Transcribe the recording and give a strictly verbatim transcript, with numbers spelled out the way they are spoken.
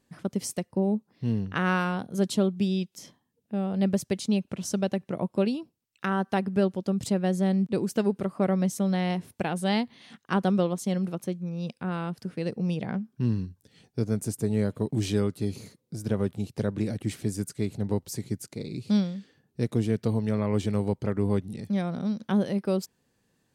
chvaty vzteku hmm. a začal být uh, nebezpečný jak pro sebe, tak pro okolí. A tak byl potom převezen do Ústavu pro choromyslné v Praze a tam byl vlastně jenom dvacet dní a v tu chvíli umírá. Hmm. To ten se stejně jako užil těch zdravotních trablí, ať už fyzických nebo psychických. Hmm. Jakože toho měl naloženo opravdu hodně. Jo, no. A jako